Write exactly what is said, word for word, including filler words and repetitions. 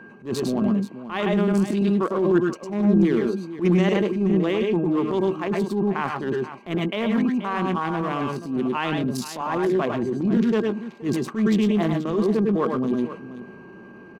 this morning. I have known Steve for over ten years. We met at Hume Lake when we were both high school pastors, and every time I'm around Steve, I am inspired by his leadership, his preaching, and most importantly,